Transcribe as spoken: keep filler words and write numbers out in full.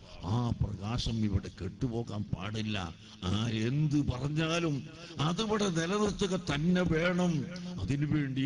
ആ പ്രകാശം ഇവിടെ കെട്ടുപോകാൻ പാടില്ല. ആരെന്ത് പറഞ്ഞാലും അതിവിടെ നിലനിർത്തുക തന്നെ വേണം. അതിനുവേണ്ടി